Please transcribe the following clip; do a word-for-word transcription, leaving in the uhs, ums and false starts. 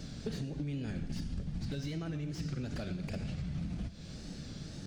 ሙእሚን ናይት ስለዚህ የማንን የምስክርነት ቃል እንቀበል